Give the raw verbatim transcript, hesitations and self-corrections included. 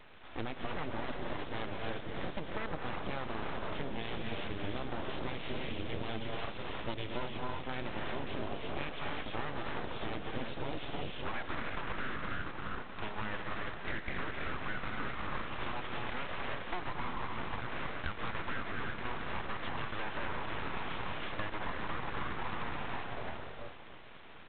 And I kind of like that where it's sort of a terrible two nations and the number of species and you run off with the emotional kind of emotion. That's how it's all about. So it's so so